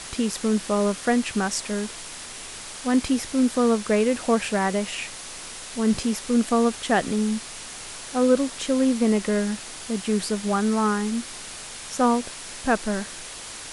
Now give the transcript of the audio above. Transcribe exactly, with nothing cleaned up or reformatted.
teaspoonful of French mustard, one teaspoonful of grated horseradish, one teaspoonful of chutney, a little chili vinegar, the juice of one lime, salt, pepper.